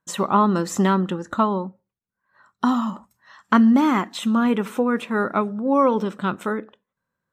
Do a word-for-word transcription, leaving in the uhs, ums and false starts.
were almost numbed with cold. Oh, a match might afford her a world of comfort.